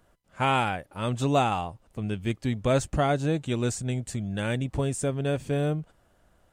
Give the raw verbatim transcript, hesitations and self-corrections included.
Hi, I'm Jalal from the Victory Bus Project. You're listening to ninety point seven F M.